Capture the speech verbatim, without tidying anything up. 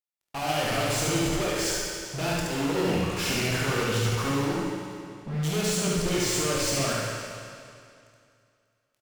I have some place that alone should encourage the crew. Just a place for a start.